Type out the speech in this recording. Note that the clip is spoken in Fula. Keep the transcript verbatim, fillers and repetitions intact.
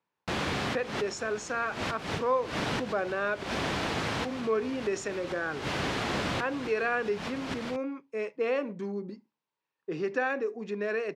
fedde salsa afro kubanaɓe ummorinde Sénégal andirande jimɗi mum e ɗen duuɓi e hitande ujunere